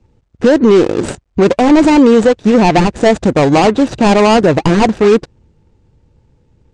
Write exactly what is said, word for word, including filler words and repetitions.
Good news! With Amazon Music, you have access to the largest catalog of ad-free